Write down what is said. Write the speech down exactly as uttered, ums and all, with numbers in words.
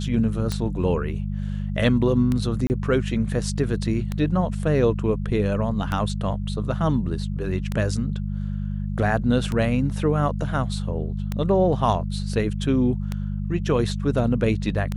universal glory, emblems of the approaching festivity did not fail to appear on the housetops of the humblest village peasant. Gladness reigned throughout the household, and all hearts, save two, rejoiced with unabated activity.